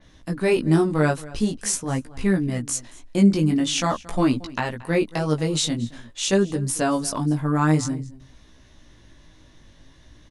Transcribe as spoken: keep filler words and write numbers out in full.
A great number of peaks like pyramids, ending in a sharp point at a great elevation, showed themselves on the horizon.